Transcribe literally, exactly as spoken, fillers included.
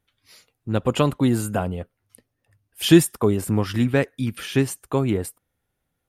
Na początku jest zdanie: wszystko jest możliwe i wszystko jest